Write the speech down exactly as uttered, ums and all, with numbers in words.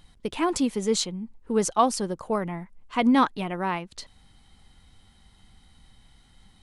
The county physician, who was also the coroner, had not yet arrived.